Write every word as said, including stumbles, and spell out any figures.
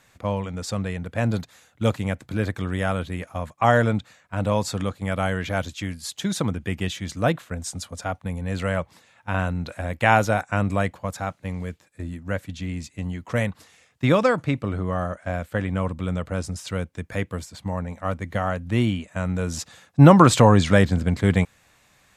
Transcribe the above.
poll in the Sunday Independent, looking at the political reality of Ireland and also looking at Irish attitudes to some of the big issues, like, for instance, what's happening in Israel and uh, Gaza, and like what's happening with uh, refugees in Ukraine. The other people who are uh, fairly notable in their presence throughout the papers this morning are the Gardaí, and there's a number of stories relating to them, including